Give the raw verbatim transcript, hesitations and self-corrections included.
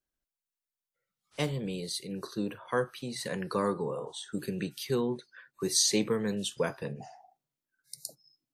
Enemies include harpies and gargoyles, who can be killed with Sabreman's weapon.